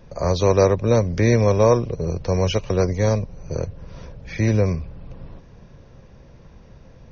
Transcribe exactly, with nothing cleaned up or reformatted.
a'zolari bilan bemalol tomosha qiladigan film